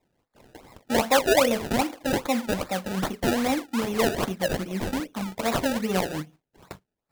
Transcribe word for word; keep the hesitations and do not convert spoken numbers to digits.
La foto de les fonts és composta principalment de diòxid de silici amb traces d'urani.